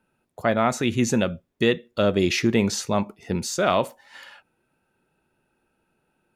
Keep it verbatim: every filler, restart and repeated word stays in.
Quite honestly, he's in a bit of a shooting slump himself.